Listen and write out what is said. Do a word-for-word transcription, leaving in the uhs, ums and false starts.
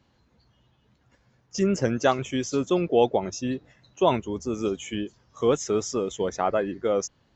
金城江区是中国广西壮族自治区河池市所辖的一个市。